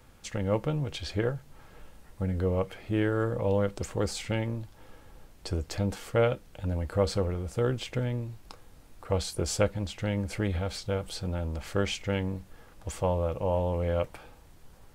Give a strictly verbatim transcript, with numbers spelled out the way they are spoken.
string open, which is here. We're going to go up here all the way up the fourth string to the tenth fret, and then we cross over to the third string, cross the second string, three half steps, and then the first string. We'll follow that all the way up